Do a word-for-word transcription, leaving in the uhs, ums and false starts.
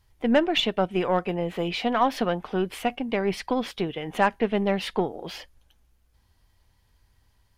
The membership of the organization also includes secondary school students active in their schools.